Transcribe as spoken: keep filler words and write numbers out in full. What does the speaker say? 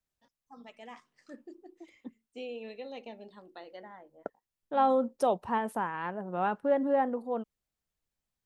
ทำไปก็ได้จริงมันก็เลยกลายเป็นทำไปก็ได้อย่างเงี้ยค่ะเราจบภาษาแบบว่าเพื่อนเพื่อนทุกคน